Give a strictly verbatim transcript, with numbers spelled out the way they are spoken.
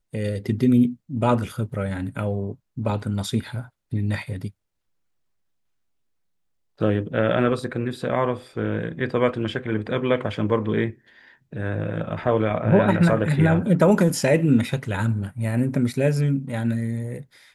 آه، تديني بعض الخبرة يعني أو بعض النصيحة من الناحية دي. طيب، آه، انا بس كان نفسي اعرف آه، ايه طبيعة المشاكل اللي بتقابلك، عشان برضو ايه آه، احاول أ- هو يعني احنا اساعدك احنا فيها. انت ممكن تساعدني بمشاكل عامة، يعني انت مش لازم يعني